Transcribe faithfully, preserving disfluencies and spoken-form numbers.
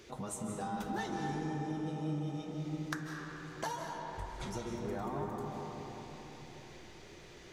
고맙습니다. 감사드리고요.